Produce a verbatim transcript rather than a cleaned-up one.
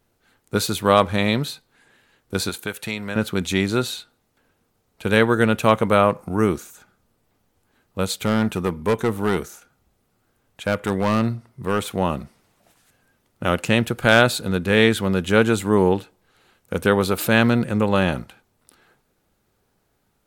This is Rob Hames. This is fifteen minutes with Jesus. Today we're going to talk about Ruth. Let's turn to the book of Ruth, chapter one, verse one. Now it came to pass in the days when the judges ruled that there was a famine in the land.